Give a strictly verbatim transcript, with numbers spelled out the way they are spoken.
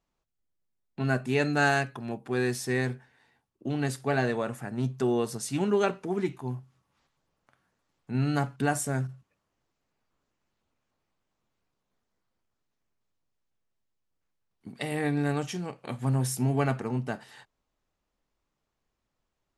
Una tienda, como puede ser una escuela de huerfanitos, así, un lugar público, en una plaza. En la noche no, bueno, es muy buena pregunta.